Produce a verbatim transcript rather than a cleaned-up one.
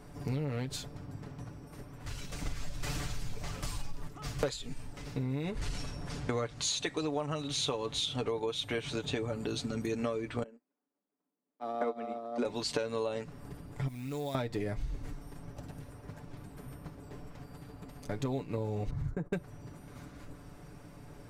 Alright. Question. Mm-hmm. Do I stick with the one-handed swords, or do I go straight for the two-handers and then be annoyed when... Uh, how many levels down the line? I have no idea. I don't know.